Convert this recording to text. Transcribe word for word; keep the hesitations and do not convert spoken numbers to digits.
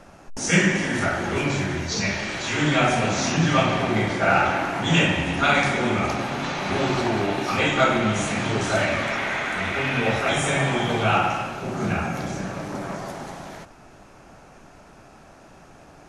せんきゅうひゃくよんじゅういちねんじゅうにがつの真珠湾攻撃からにねんにかげつごには東京をアメリカ軍に占領され、日本の敗戦の色が濃くなっています。